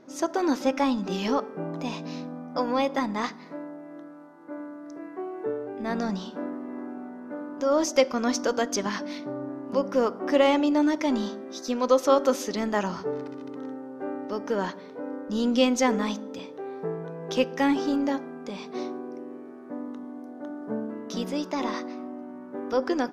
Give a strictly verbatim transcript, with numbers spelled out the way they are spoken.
外の世界に出ようって思えたんだ。なのに、どうしてこの人たちは僕を暗闇の中に引き戻そうとするんだろう。僕は人間じゃないって、欠陥品だって。気づいたら僕の